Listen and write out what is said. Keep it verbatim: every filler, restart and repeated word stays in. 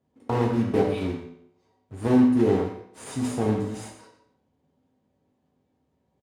Henri Berger, vingt et un, six cent dix,